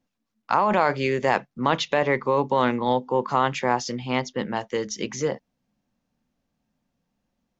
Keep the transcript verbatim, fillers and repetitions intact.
I would argue that much better global and local contrast enhancement methods exist.